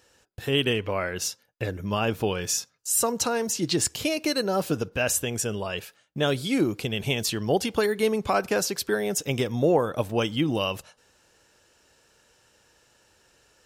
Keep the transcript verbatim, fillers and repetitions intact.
Payday bars and my voice. Sometimes you just can't get enough of the best things in life. Now you can enhance your multiplayer gaming podcast experience and get more of what you love.